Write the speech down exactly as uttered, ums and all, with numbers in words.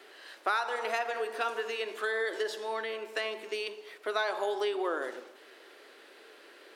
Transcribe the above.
Father in heaven, we come to thee in prayer this morning. Thank thee for thy holy word.